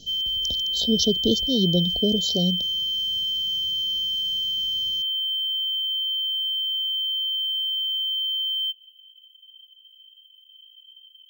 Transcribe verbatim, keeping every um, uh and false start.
Слушать песни Ебанько Руслан.